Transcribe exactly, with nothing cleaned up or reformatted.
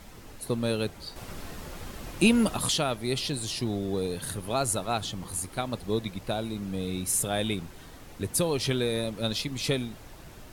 זאת אומרת, אם עכשיו יש איזושהי חברה זרה שמחזיקה מטבעות דיגיטליים ישראלים, לצורך של אנשים של